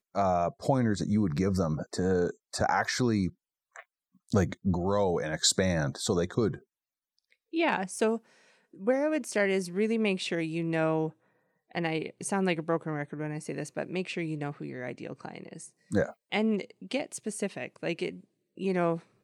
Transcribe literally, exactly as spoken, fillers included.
uh, pointers that you would give them to to actually like grow and expand so they could? Yeah. So where I would start is really make sure you know, and I sound like a broken record when I say this, but make sure you know who your ideal client is. Yeah. And get specific. Like it, you know,